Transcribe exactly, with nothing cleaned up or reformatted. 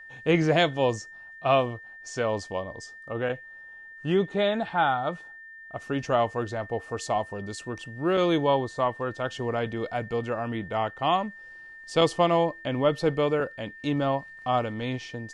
examples of sales funnels, okay? You can have a free trial, for example, for software. This works really well with software. It's actually what I do at build your army dot com. Sales funnel and website builder and email automation